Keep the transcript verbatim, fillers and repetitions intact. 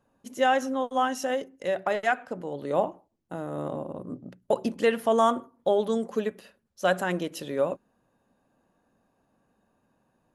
İhtiyacın olan şey e, ayakkabı oluyor. Ee, O ipleri falan olduğun kulüp zaten getiriyor.